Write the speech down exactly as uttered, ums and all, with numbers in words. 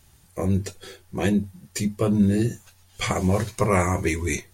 Ond mae'n dibynnu pa mor braf yw hi.